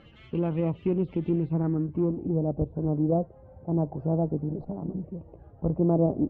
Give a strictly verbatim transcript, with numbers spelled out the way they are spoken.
de las reacciones que tiene Sara Montiel y de la personalidad tan acusada que tiene Sara Montiel. Porque María,